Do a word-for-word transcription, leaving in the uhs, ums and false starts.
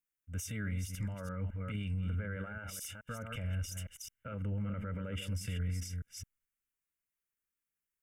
the series tomorrow being the very last broadcast of the Woman of Revelation series.